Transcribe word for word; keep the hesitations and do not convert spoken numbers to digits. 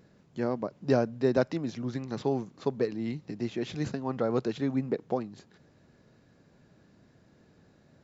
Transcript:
ya but their their their team is losing so so badly that they should actually sign one driver to actually win back points